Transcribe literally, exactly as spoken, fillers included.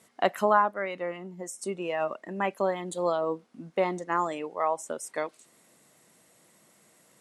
A collaborator in his studio, and Michelangelo Bandinelli were also scoped.